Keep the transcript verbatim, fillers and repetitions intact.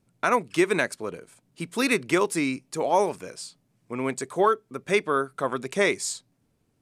I don't give an expletive. He pleaded guilty to all of this. When we went to court, the paper covered the case.